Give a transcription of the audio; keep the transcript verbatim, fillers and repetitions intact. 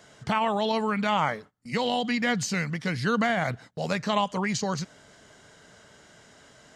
Power roll over and die. You'll all be dead soon because you're bad. Well, they cut off the resources.